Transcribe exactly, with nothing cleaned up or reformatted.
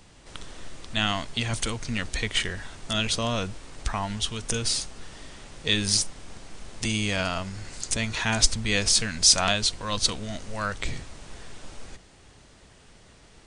Now you have to open your picture. Now there's a lot of problems with this. Is the um, thing has to be a certain size or else it won't work.